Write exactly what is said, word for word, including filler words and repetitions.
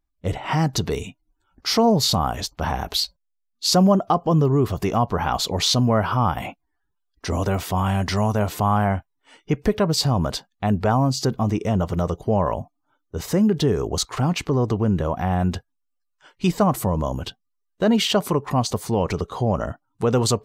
It had to be. Troll-sized, perhaps. Someone up on the roof of the opera house or somewhere high. Draw their fire, draw their fire. He picked up his helmet and balanced it on the end of another quarrel. The thing to do was crouch below the window and... He thought for a moment. Then he shuffled across the floor to the corner, where there was a